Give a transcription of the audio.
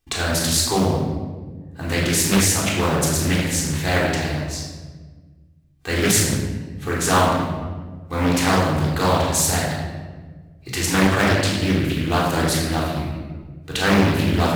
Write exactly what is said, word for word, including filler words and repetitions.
turns to scorn, and they dismiss such words as myths and fairy tales. They listen, for example, when we tell them that God has said, "It is no credit to you if you love those who love you, but only if you love